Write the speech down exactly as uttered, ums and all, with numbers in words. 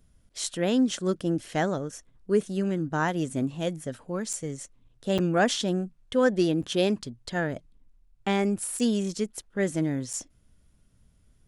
Strange-looking fellows, with human bodies and heads of horses, came rushing toward the enchanted turret, and seized its prisoners.